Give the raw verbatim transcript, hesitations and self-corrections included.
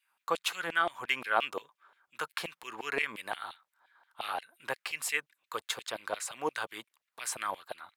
ᱠᱚᱪᱪᱷᱚ ᱨᱮᱱᱟᱜ ᱦᱩᱰᱤᱧ ᱨᱟᱱ ᱫᱚ ᱫᱚᱠᱠᱷᱤᱱ ᱯᱩᱨᱵᱚ ᱨᱮ ᱢᱮᱱᱟᱜᱼᱟ ᱟᱨ ᱫᱚᱠᱠᱷᱤᱱ ᱥᱮᱫ ᱠᱚᱪᱪᱷᱚ ᱪᱟᱸᱜᱟ ᱥᱟᱹᱢᱩᱫ ᱦᱟᱹᱵᱤᱡ ᱯᱟᱥᱱᱟᱣ ᱟᱠᱟᱱᱟ।